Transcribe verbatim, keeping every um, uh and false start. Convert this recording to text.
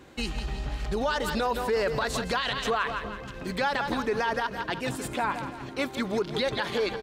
The war is not fair, but you gotta try. You gotta put the ladder against the sky if you would get ahead.